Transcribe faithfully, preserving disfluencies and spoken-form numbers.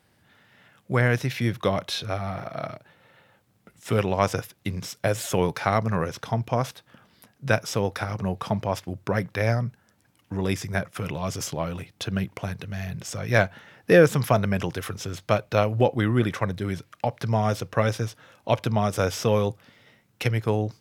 Whereas if you've got uh, fertiliser in, as soil carbon or as compost, that soil carbon or compost will break down, releasing that fertiliser slowly to meet plant demand. So yeah, there are some fundamental differences, but uh, what we're really trying to do is optimise the process, optimise those soil chemical